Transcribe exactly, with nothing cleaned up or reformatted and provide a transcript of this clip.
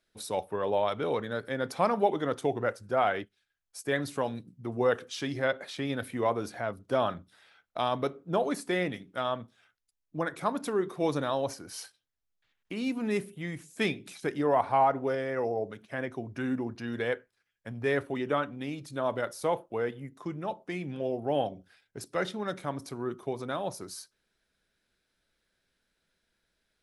software reliability. And a, and a ton of what we're going to talk about today stems from the work she ha she and a few others have done. Um, but notwithstanding, um, when it comes to root cause analysis, even if you think that you're a hardware or mechanical dude or dudette, and therefore you don't need to know about software, you could not be more wrong, especially when it comes to root cause analysis.